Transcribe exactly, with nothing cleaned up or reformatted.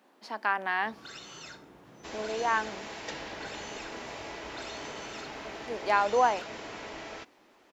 วิชาการนะรู้หรือยังหยุดยาวด้วย